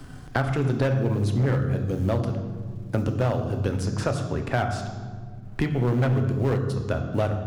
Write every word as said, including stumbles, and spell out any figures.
After the dead woman's mirror had been melted, and the bell had been successfully cast, people remembered the words of that letter.